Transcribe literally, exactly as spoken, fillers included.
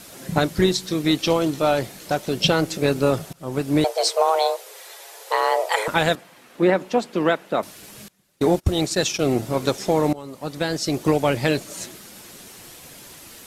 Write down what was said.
I'm pleased to be joined by Doctor Chan together with me this morning. And I have, we have just wrapped up the opening session of the Forum on Advancing Global Health